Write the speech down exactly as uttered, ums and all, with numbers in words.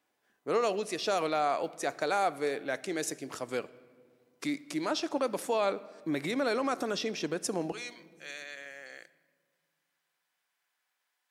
ולא לרוץ ישר לאופציה הקלה ולהקים עסק עם חבר. כי, כי מה שקורה בפועל, מגיעים אליי לא מעט אנשים שבעצם אומרים,